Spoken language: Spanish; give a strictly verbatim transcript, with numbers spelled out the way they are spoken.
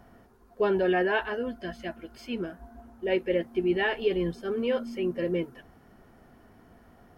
Cuando la edad adulta se aproxima, la hiperactividad y el insomnio se incrementan.